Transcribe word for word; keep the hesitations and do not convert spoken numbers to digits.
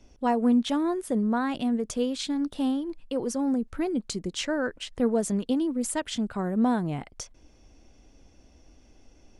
Why, when John's and my invitation came, it was only printed to the church. There wasn't any reception card among it.